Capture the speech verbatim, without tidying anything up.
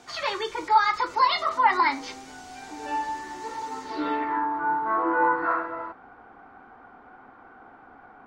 Maybe we could go out to play before lunch.